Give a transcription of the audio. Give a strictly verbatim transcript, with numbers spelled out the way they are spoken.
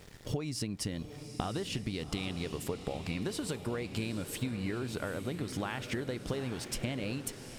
Hoisington. Uh, this should be a dandy of a football game. This was a great game a few years, or I think it was last year they played. I think it was ten eight.